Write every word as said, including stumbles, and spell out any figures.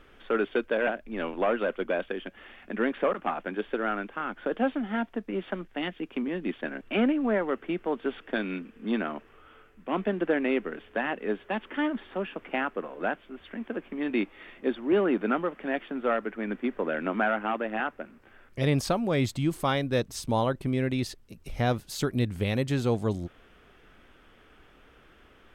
sort of sit there, you know, largely after the gas station, and drink soda pop and just sit around and talk. So it doesn't have to be some fancy community center. Anywhere where people just can, you know, bump into their neighbors. That is, that's kind of social capital. That's the strength of a community, is really the number of connections are between the people there, no matter how they happen. And in some ways, do you find that smaller communities have certain advantages over